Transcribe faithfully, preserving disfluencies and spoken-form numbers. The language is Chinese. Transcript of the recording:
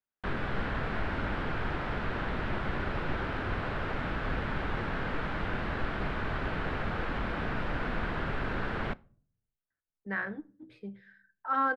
南屏啊，